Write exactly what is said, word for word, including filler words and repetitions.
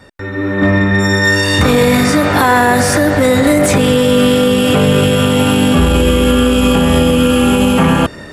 There's a possibility.